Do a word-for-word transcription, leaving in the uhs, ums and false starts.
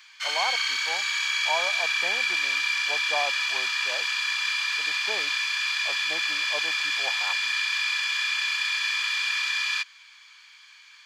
A lot of people are abandoning what God's Word says for the sake of making other people happy.